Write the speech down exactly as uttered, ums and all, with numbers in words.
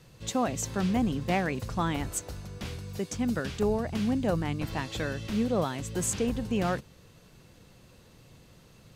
choice for many varied clients. The timber door and window manufacturer utilized the state-of-the-art